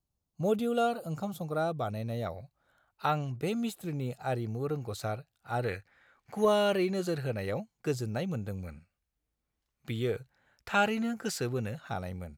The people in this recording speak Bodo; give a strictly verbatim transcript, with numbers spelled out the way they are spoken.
मडुलार ओंखाम-संग्रा बानायनायाव आं बे मिस्थ्रिनि आरिमु रोंग'सार आरो गुवारै नोजोर होनायाव गोजोन्नाय मोनदोंमोन। बियो थारैनो गोसो बोनो हानायमोन।